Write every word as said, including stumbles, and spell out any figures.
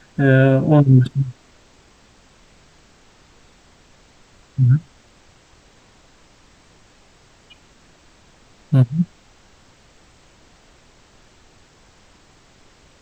Ee, onun dışında- Hı hı. Hı hı.